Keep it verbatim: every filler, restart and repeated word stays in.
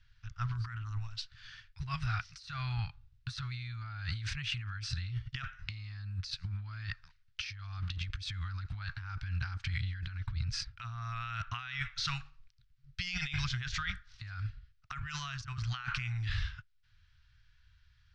I've regretted otherwise. I love that. So, so you uh, you finished university. Yep. And what job did you pursue, or like what happened after you were done at Queen's? Uh, I so being in English and history. Yeah. I realized I was lacking